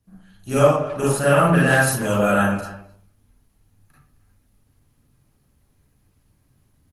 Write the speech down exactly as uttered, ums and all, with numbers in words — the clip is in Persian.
یا دختران به دست میآورند.